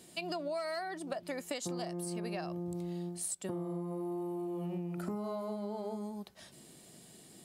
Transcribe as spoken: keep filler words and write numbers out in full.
Sing the words, but through fish lips. Here we go. Stone cold